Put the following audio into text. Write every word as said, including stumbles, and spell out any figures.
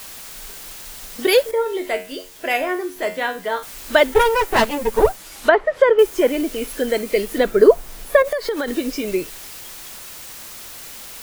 Break డౌన్లు తగ్గి ప్రయాణం సజావుగా భద్రంగా సాగేందుకు బస్సు సర్వీస్ చర్యలు తీసుకుందని తెలిసినప్పుడు సంతోషం అనిపించింది.